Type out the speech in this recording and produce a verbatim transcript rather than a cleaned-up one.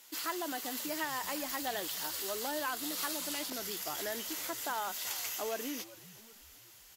الحله ما كان فيها اي حاجه لازقه، والله العظيم الحله طلعت نظيفه. انا نسيت حتى اوريلكم.